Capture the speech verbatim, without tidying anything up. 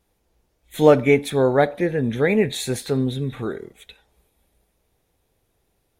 Floodgates were erected and drainage systems improved.